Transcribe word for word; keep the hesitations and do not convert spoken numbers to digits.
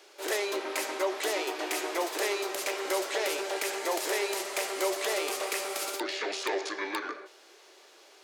Push yourself to the limit.